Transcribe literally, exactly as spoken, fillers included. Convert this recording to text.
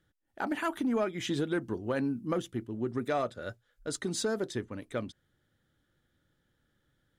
I mean, how can you argue she's a liberal when most people would regard her as conservative when it comes...